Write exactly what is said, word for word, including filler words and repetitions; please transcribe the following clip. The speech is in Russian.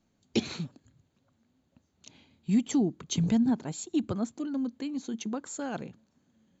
youtube чемпионат россии по настольному теннису чебоксары